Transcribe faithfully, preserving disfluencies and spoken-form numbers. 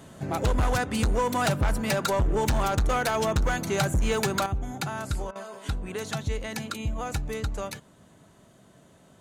My oma webi womo e pass me a bo womo. I thought I was prank till I see it with my own eyes. Relationship any in hospital.